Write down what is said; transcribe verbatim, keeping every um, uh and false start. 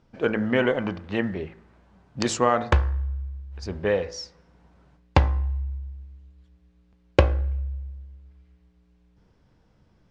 on the mellow and the djembe. This one is a bass.